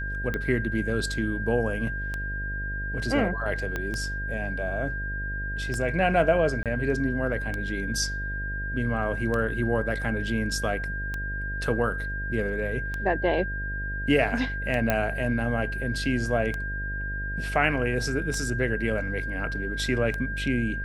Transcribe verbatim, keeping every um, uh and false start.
what appeared to be those two bowling, which is mm. one of our activities. And uh, she's like, no, no, that wasn't him. He doesn't even wear that kind of jeans. Meanwhile, he wore he wore that kind of jeans like to work the other day. That day. Yeah, and uh, and I'm like, and she's like, finally, this is this is a bigger deal than I'm making it out to be. But she like she